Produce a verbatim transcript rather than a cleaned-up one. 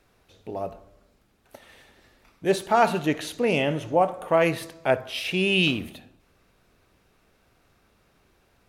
blood. This passage explains what Christ achieved.